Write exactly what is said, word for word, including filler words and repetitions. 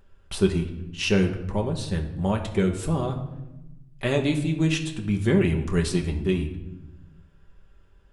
that he showed promise and might go far, and if he wished to be very impressive indeed.